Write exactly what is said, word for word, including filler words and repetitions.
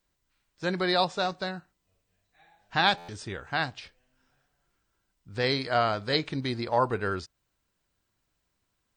Is anybody else out there? Hatch is here. Hatch. They uh, they can be the arbiters.